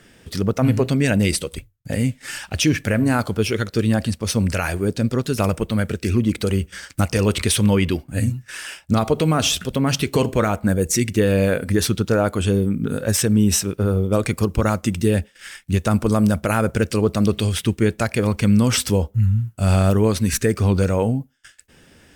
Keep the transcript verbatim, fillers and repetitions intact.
lebo tam mm. je potom miera neistoty. Hej? A či už pre mňa, ako pre človeka, ktorý nejakým spôsobom drivuje ten proces, ale potom aj pre tých ľudí, ktorí na tej loďke so mnou idú. Hej? Mm. No a potom máš, potom máš tie korporátne veci, kde, kde sú to teda akože es em es, veľké korporáty, kde, kde tam podľa mňa práve preto, lebo tam do toho vstupuje také veľké množstvo mm. uh, rôznych stakeholderov,